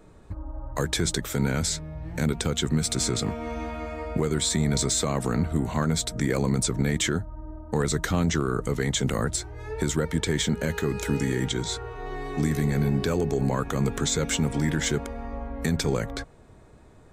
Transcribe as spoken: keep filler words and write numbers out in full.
artistic finesse, and a touch of mysticism. Whether seen as a sovereign who harnessed the elements of nature or as a conjurer of ancient arts, his reputation echoed through the ages, leaving an indelible mark on the perception of leadership, intellect,